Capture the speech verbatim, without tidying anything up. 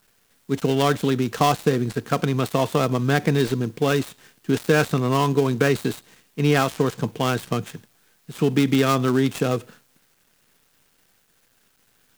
which will largely be cost savings. The company must also have a mechanism in place to assess on an ongoing basis any outsourced compliance function. This will be beyond the reach of